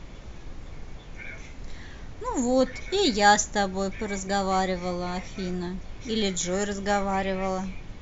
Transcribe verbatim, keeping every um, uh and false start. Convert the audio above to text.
Ну вот, и я с тобой поразговаривала, Афина. Или Джой разговаривала.